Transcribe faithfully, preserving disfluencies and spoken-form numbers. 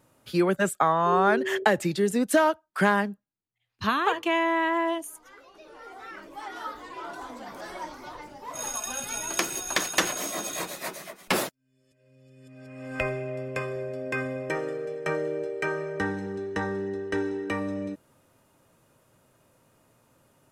Here with us on A Teachers Who Talk Crime podcast.